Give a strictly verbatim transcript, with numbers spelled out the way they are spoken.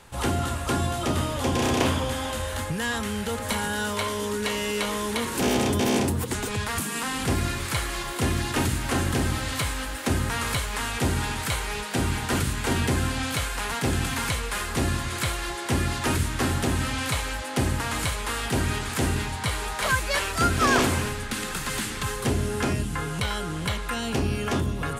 何度倒れようと公園の真ん中色